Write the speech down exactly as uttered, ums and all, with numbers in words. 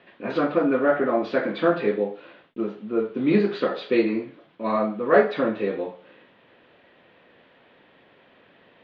And as I'm putting the record on the second turntable, the, the, the music starts fading on the right turntable.